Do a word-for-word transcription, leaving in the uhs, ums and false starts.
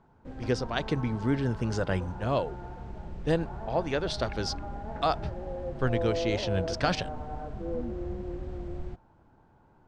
Because if I can be rooted in things that I know, then all the other stuff is up for negotiation and discussion.